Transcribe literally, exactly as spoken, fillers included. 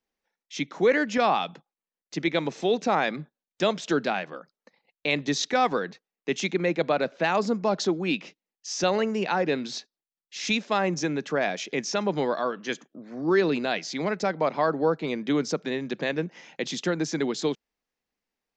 She quit her job to become a full-time dumpster diver and discovered that she could make about a thousand bucks a week selling the items she finds in the trash. And some of them are, are just really nice. You want to talk about hardworking and doing something independent? And she's turned this into a social